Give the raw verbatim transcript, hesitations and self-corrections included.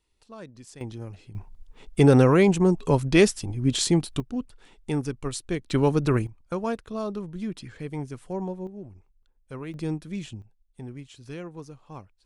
Light descending on him, in an arrangement of destiny which seemed to put, in the perspective of a dream, a white cloud of beauty having the form of a woman, a radiant vision in which there was a heart,